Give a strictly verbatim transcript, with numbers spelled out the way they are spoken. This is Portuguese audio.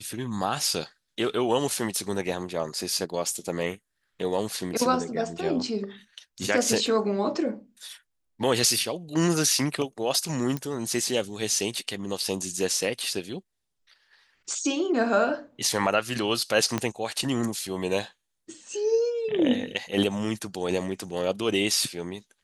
Filme massa. Eu, eu amo filme de Segunda Guerra Mundial. Não sei se você gosta também. Eu amo filme de Eu Segunda gosto Guerra Mundial. bastante. Já Você que você. assistiu algum outro? Bom, eu já assisti alguns assim que eu gosto muito. Não sei se você já viu o recente, que é mil novecentos e dezessete, você viu? Sim, aham. Esse filme é maravilhoso. Parece que não tem corte nenhum no filme, né? Sim! É, ele é muito bom, ele é muito bom. Eu adorei esse filme.